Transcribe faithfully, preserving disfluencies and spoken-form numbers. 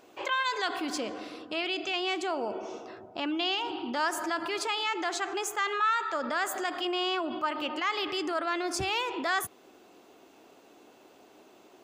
ત્રણ જ લખ્યું છે। એવી રીતે અહીંયા જુઓ, એમને દસ લખ્યું છે અહીંયા દશકની સ્થાનમાં, તો દસ લખીને ઉપર કેટલા લીટી દોરવાનું છે? દસ।